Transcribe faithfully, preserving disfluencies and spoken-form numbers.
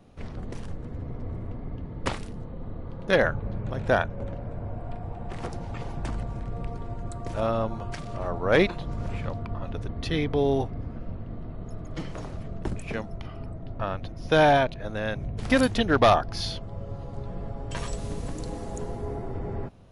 There, like that. Um, alright. Jump onto the table. Jump onto that, and then get a tinderbox.